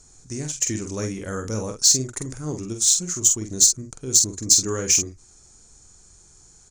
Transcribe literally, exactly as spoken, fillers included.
The attitude of Lady Arabella seemed compounded of social sweetness and personal consideration.